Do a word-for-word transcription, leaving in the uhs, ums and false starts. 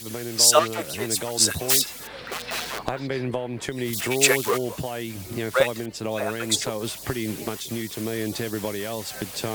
I've been involved in a, in a golden point. I haven't been involved in too many draws or play, you know, five minutes at either end, so it was pretty much new to me and to everybody else. But um,